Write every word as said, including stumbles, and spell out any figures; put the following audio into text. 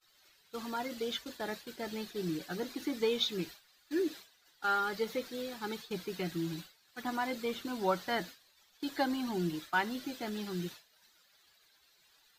तो हमारे देश को तरक्की करने के लिए अगर किसी देश में आ, जैसे कि हमें खेती करनी है बट हमारे देश में वाटर की कमी होंगी, पानी की कमी होंगी,